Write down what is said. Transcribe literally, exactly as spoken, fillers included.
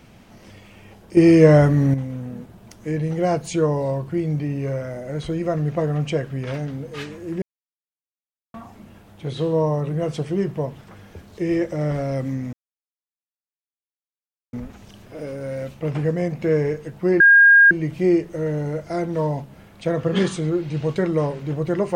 E, um, e ringrazio quindi, eh, adesso Ivan mi pare che non c'è qui, eh, c'è solo, ringrazio Filippo e um, eh, praticamente quelli che eh, hanno, ci hanno permesso di poterlo, di poterlo fare.